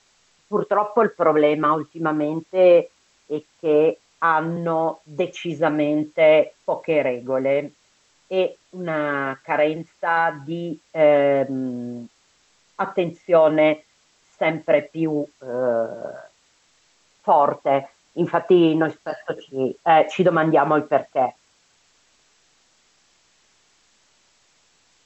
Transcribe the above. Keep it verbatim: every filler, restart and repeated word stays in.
Purtroppo il problema ultimamente è che hanno decisamente poche regole e una carenza di ehm, attenzione sempre più eh, forte. Infatti noi spesso ci, eh, ci domandiamo il perché.